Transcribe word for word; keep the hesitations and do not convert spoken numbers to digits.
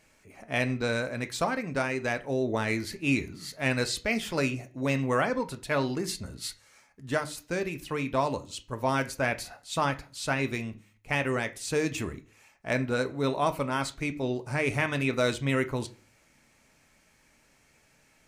And uh, an exciting day that always is, and especially when we're able to tell listeners just thirty-three dollars provides that sight-saving cataract surgery. And uh, we'll often ask people, hey, how many of those miracles